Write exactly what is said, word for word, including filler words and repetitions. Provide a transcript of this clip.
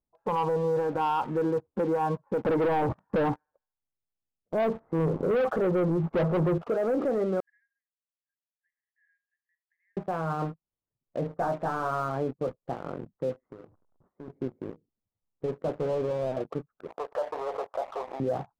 possono venire da delle esperienze pregresse. Eh sì, io credo di sì, appunto, sicuramente nel mio caso è stata importante, sì, sì, sì, sì, per capire questa via.